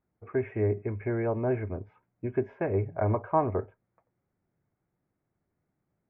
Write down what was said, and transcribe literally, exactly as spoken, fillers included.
appreciate imperial measurements, you could say I'm a convert.